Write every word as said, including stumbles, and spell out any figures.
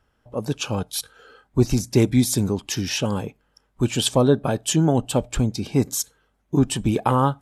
of the charts with his debut single Too Shy, which was followed by two more top twenty hits, Uto Be Ah